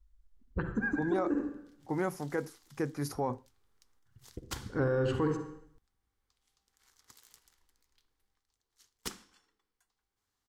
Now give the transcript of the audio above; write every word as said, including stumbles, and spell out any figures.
Combien, combien font quatre quatre plus trois? Euh, je crois que